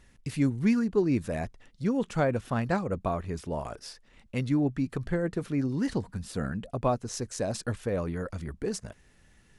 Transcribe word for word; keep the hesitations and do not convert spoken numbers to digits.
If you really believe that, you will try to find out about his laws, and you will be comparatively little concerned about the success or failure of your business.